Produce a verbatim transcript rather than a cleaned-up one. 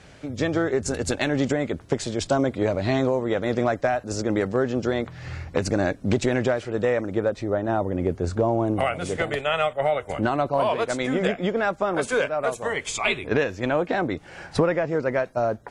Ginger, it's, a, it's an energy drink. It fixes your stomach. You have a hangover, you have anything like that. This is going to be a virgin drink. It's going to get you energized for the day. I'm going to give that to you right now. We're going to get this going. All right, this is going to be a non-alcoholic one. Non-alcoholic oh, drink. Let's I mean, do you, that. you can have fun let's with, do that. without That's alcohol. Very exciting. It is. You know, it can be. So what I got here is I got uh,